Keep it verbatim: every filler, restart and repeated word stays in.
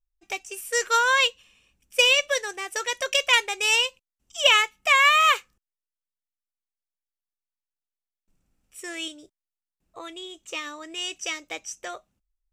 私すごい。全部の謎が解けたんだね。やったー！ついにお兄ちゃんお姉ちゃんたちと